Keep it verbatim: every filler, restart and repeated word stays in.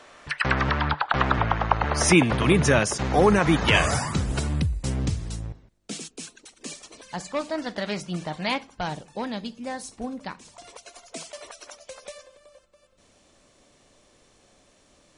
Sintonitzes Ona Bitlles. Escolta'ns a través d'internet per ona bitlles punt cat.